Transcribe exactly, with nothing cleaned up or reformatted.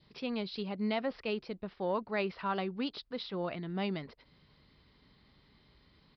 As she had never skated before, Grace Harlow reached the shore in a moment.